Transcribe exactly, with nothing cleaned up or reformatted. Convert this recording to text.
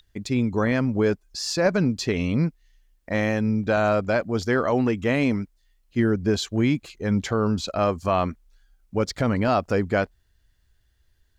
nineteen, Graham with seventeen, and uh, that was their only game here this week in terms of um, what's coming up. They've got